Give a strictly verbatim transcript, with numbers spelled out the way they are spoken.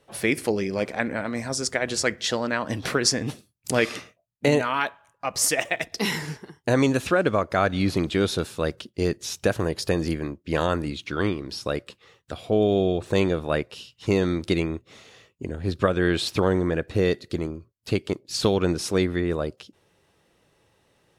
faithfully. Like, I, I mean, how's this guy just like chilling out in prison? Like, and, not upset. I mean, the thread about God using Joseph, like, it's definitely extends even beyond these dreams. Like, the whole thing of like him getting, you know, his brothers throwing him in a pit, getting taken, sold into slavery. Like,